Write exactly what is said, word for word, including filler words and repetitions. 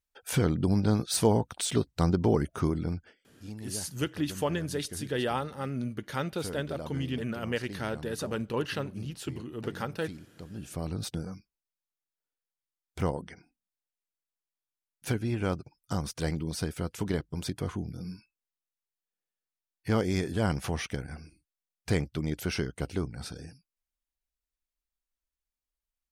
följde hon den svagt sluttande borgkullen. Ist wirklich von den sechziger Jahren an ein bekannter Stand-up-Comedian in Amerika, der ist aber in Deutschland nie zur Bekanntheit. Prag. Förvirrad ansträngde hon sig för att få grepp om situationen. Jag är hjärnforskare, tänkte hon i ett försök att lugna sig.